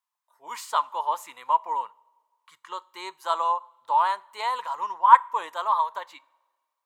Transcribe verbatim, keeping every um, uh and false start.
खूश सामको हो सिनेमा पळोवन. कितलो तेंप जालो दोळ्यांत तेल घालून वाट पळयतालों हांव ताची.